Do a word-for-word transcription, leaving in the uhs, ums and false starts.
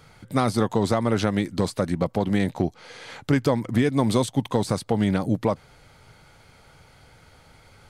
pätnásť rokov za mrežami dostať iba podmienku. Pritom v jednom zo skutkov sa spomína úplat